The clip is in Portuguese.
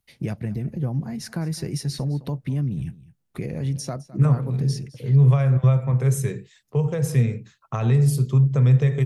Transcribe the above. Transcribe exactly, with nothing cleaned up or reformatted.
e aprender melhor. Mas, cara, isso, é- isso é só uma utopia minha, porque a gente sabe que não vai Não, acontecer. não vai, não vai acontecer. Porque, assim, além disso tudo, também tem a